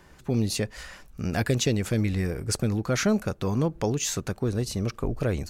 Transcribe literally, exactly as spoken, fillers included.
Помните окончание фамилии господина Лукашенко, то оно получится такое, знаете, немножко украинское.